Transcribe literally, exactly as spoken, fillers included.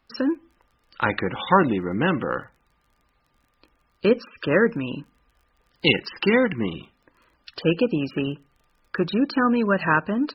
I could hardly remember. It scared me. It scared me. Take it easy. Could you tell me what happened?